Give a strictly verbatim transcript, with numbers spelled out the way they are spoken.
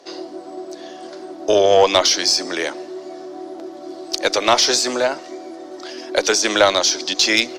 о нашей земле. Это наша земля, это земля наших детей,